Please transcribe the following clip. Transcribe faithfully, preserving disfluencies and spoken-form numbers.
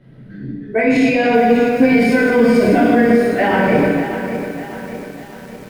Ratio, three circles, circumference, value.